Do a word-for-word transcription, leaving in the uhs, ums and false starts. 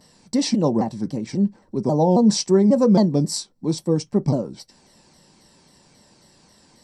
Additional ratification, with a long string of amendments, was first proposed.